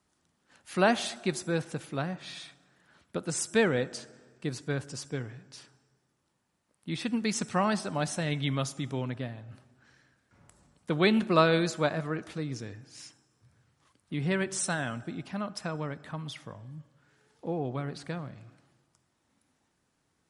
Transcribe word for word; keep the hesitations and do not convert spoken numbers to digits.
Flesh gives birth to flesh, but the Spirit gives birth to spirit. You shouldn't be surprised at my saying you must be born again. The wind blows wherever it pleases. You hear its sound, but you cannot tell where it comes from or where it's going.